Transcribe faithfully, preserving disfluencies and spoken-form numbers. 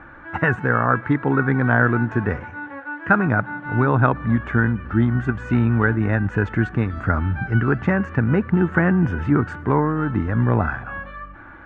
as there are people living in Ireland today. Coming up, we'll help you turn dreams of seeing where the ancestors came from into a chance to make new friends as you explore the Emerald Isle.